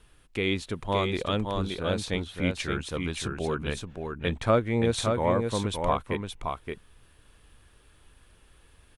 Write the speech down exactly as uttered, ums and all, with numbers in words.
gazed upon gazed the unpossessing features of his subordinate, subordinate and tugging and a cigar, from, his cigar from his pocket,